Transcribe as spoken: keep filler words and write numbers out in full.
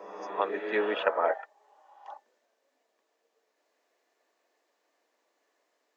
on the Jewish Shabbat.